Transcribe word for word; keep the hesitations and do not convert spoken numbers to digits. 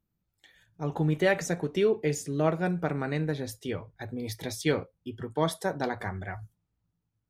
El Comitè Executiu és l'òrgan permanent de gestió, administració i proposta de la Cambra.